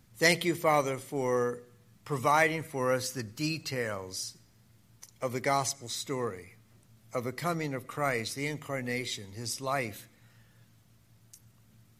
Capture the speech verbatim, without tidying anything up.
Thank you, Father, for providing for us the details of the gospel story, of the coming of Christ, the incarnation, his life,